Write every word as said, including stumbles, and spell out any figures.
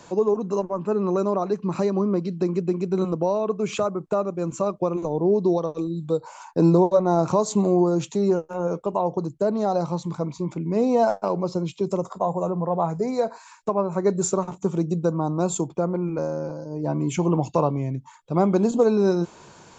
موضوع العروض ده طبعا فعلا الله ينور عليك، محاية مهمة جدا جدا جدا، لان برضه الشعب بتاعنا بينساق ورا العروض وورا الب- اللي هو انا خصم واشتري قطعة وخد التانية عليها خصم خمسين في المية، او مثلا اشتري ثلاث قطع وخد عليهم الرابعة هدية. طبعا الحاجات دي الصراحة بتفرق جدا مع الناس وبتعمل آه، يعني شغل محترم يعني. تمام. بالنسبة